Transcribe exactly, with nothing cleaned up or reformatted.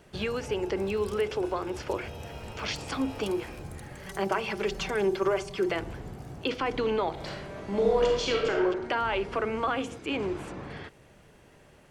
using the new little ones for... for something. And I have returned to rescue them. If I do not, more children will die for my sins.